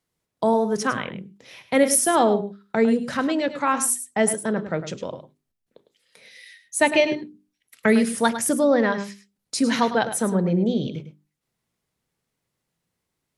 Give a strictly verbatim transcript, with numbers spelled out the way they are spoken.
all the time? And if so, are you coming across as unapproachable? Second, are you flexible enough to help out someone in need?